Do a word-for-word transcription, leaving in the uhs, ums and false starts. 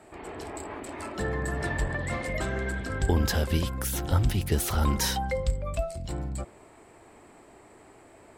Unterwegs am Wegesrand.